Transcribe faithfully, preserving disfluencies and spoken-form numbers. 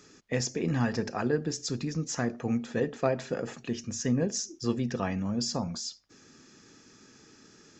Es beinhaltet alle bis zu diesem Zeitpunkt weltweit veröffentlichten Singles sowie drei neue Songs.